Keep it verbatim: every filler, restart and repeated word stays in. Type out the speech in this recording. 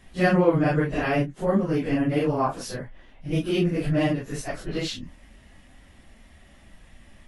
General remembered that I had formerly been a naval officer, and he gave me the command of this expedition.